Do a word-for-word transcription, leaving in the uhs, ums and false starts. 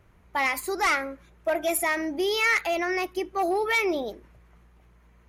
Para Sudán, porque Zambia era un equipo juvenil.